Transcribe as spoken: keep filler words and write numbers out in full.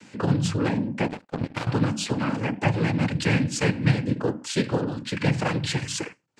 Consulente del Comitato Nazionale per l'Emergenze Medico-Psicologiche francese.